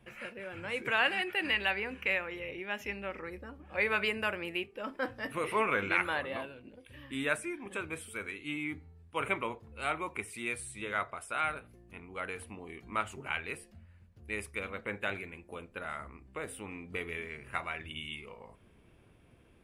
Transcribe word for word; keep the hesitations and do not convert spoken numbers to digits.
Hasta arriba, ¿no? Y probablemente en el avión que, oye, iba haciendo ruido, o iba bien dormidito. Fue, fue un relajo, bien mareado, ¿no? ¿no? Y así muchas veces sucede. Y, por ejemplo, algo que sí es, llega a pasar en lugares muy más rurales, es que de repente alguien encuentra, pues, un bebé de jabalí o